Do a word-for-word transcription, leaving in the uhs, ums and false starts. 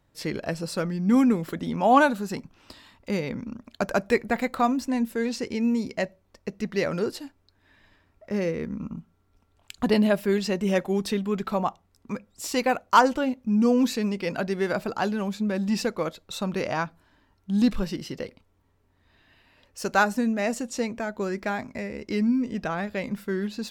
til, altså som i nu nu, fordi i morgen er det for sent. Øhm, og og det, der kan komme sådan en følelse indeni, at, at det bliver jo nødt til. Øhm, og den her følelse af det her gode tilbud, det kommer sikkert aldrig nogensinde igen, og det vil i hvert fald aldrig nogensinde være lige så godt, som det er lige præcis i dag. Så der er sådan en masse ting, der er gået i gang øh, inde i dig, rent følelsesmæssigt.